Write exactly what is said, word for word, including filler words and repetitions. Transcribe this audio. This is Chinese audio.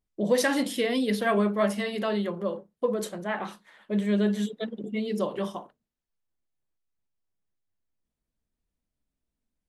我会相信天意，虽然我也不知道天意到底有没有会不会存在啊，我就觉得就是跟着天意走就好了。